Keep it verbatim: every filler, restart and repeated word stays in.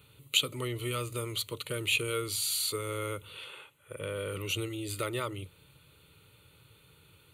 Przed moim wyjazdem spotkałem się z e, e, różnymi zdaniami,